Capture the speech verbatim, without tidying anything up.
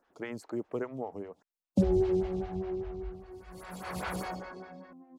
українською перемогою.